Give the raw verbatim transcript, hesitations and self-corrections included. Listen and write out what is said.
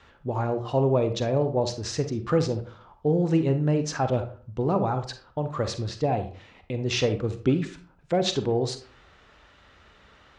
While Holloway Jail was the city prison, all the inmates had a blowout on Christmas Day in the shape of beef, vegetables,